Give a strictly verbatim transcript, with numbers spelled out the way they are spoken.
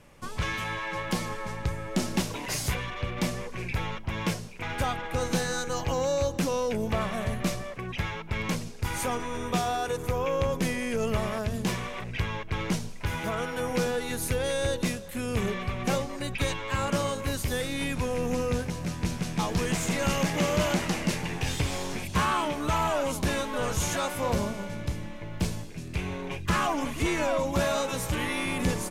Darker than an old coal mine. Somebody throw me a line. Underwear, you said you could help me get out of this neighborhood. I wish you would. I'm lost in the shuffle, out here where the street